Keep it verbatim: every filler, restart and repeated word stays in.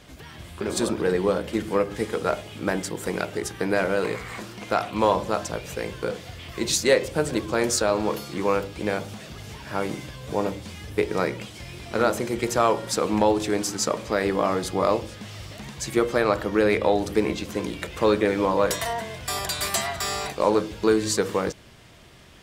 But it doesn't really work. You'd want to pick up that mental thing that I picked up in there earlier, that more, that type of thing. But it just, yeah, it depends on your playing style and what you want to, you know, how you want to be, like, I don't know, I think a guitar sort of moulds you into the sort of player you are as well. So if you're playing like a really old vintage thing, you're probably going to be more like all the bluesy stuff, whereas